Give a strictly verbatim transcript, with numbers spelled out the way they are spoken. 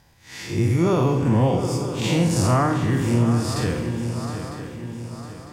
If you open roles, chances are you're doing this too.